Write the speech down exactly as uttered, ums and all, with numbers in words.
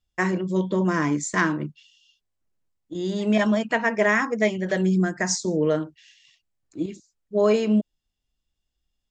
carro e não voltou mais, sabe? E minha mãe estava grávida ainda da minha irmã caçula. E foi